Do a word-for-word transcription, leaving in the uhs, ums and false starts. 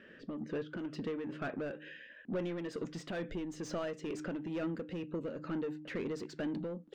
month was kind of to do with the fact that when you're in a sort of dystopian society, it's kind of the younger people that are kind of treated as expendable.